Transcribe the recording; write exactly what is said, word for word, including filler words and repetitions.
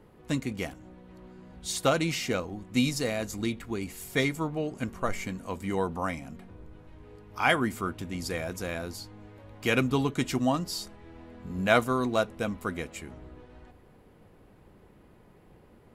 Think again. Studies show these ads lead to a favorable impression of your brand. I refer to these ads as get them to look at you once, never let them forget you.